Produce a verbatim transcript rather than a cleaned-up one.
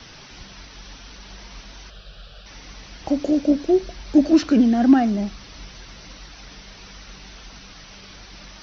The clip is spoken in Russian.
Ку-ку-ку-ку, кукушка ненормальная.